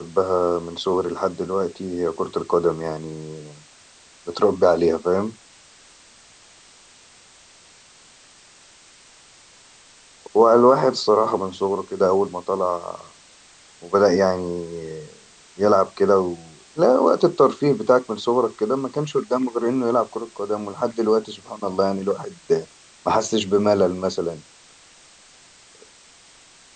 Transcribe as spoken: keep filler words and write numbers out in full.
بحبها من صغري لحد دلوقتي هي كرة القدم يعني، بتربي عليها فاهم. والواحد الصراحة من صغره كده أول ما طلع وبدأ يعني يلعب كده و... لا، وقت الترفيه بتاعك من صغرك كده ما كانش قدامه غير إنه يلعب كرة قدم، ولحد دلوقتي سبحان الله يعني الواحد ما حسش بملل مثلا.